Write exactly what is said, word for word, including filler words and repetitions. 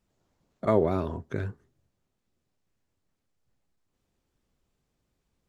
Oh wow. Okay.